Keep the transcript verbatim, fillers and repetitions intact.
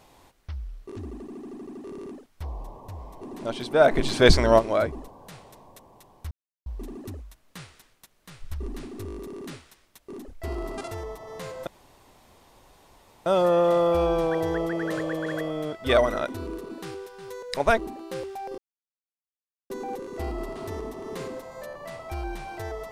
Now she's back, and she's facing the wrong way. Uh, yeah, why not? Well, thank.